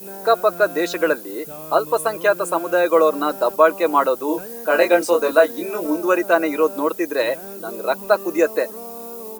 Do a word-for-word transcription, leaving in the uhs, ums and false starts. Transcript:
ಅಕ್ಕಪಕ್ಕ ದೇಶಗಳಲ್ಲಿ ಅಲ್ಪಸಂಖ್ಯಾತ ಸಮುದಾಯಗಳವ್ರನ್ನ ದಬ್ಬಾಳಿಕೆ ಮಾಡೋದು, ಕಡೆಗಣಿಸೋದೆಲ್ಲ ಇನ್ನೂ ಮುಂದುವರಿತಾನೆ ಇರೋದ್ ನೋಡ್ತಿದ್ರೆ ನಂಗ್ ರಕ್ತ ಕುದಿಯತ್ತೆ.